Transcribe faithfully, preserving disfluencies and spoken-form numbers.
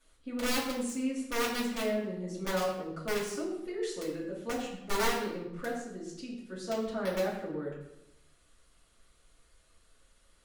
He went and seized Thornton's hand in his mouth and closed so fiercely that the flesh bore the impress of his teeth for some time afterward.